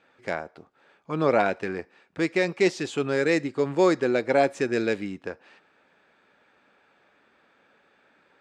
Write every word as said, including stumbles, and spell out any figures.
Onoratele, poiché anch'esse sono eredi con voi della grazia della vita.